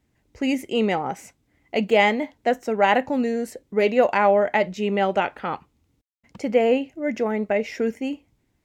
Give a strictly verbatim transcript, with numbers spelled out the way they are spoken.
please email us. Again, that's the Radical News Radio Hour at gmail dot com. Today, we're joined by Shruti